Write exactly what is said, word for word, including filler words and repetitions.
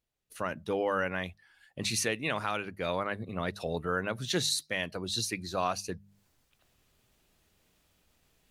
front door. And I, and she said, you know, how did it go? And I, you know, I told her, and I was just spent. I was just exhausted.